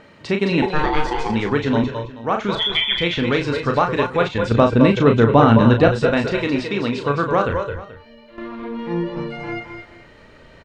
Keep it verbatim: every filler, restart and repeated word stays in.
Taking in the original, Rahtru's presentation raises provocative questions about the nature of their bond and the depths of Antigone's feelings for her brother.